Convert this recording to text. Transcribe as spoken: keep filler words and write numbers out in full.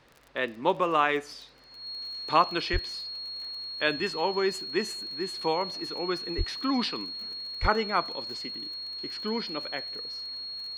and mobilize partnerships. And this always, this, this forms is always an exclusion, cutting up of the city, exclusion of actors.